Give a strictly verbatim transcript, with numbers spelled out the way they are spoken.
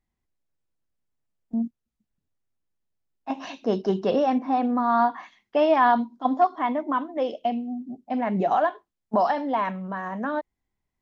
Ừ. Ê, chị chị chỉ em thêm ờ, cái ờ, công thức pha nước mắm đi, em em làm dở lắm. Bữa em làm mà nó